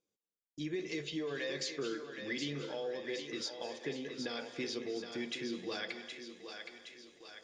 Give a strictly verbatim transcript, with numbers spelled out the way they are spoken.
Even if you are an expert, reading all of it is often not feasible due to lack